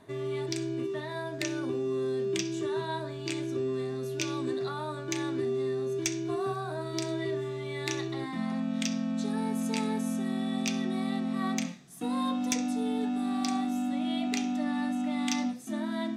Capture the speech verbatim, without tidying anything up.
We found a wood with Charlie and some wheels rolling all around the hills. Hallelujah. And just as soon it had slipped into the sleeping dusk and the sun